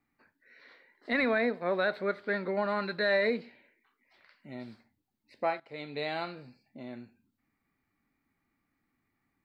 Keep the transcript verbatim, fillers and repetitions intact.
Anyway, well, that's what's been going on today. And Spike came down and